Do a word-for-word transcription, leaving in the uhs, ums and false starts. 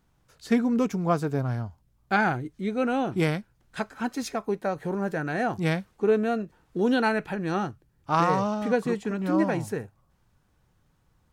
세금도 중과세되나요? 아, 이거는 예. 각각 한 채씩 갖고 있다가 결혼하잖아요. 예. 그러면 오 년 안에 팔면 아, 네, 비과세율 주는 특례가 있어요.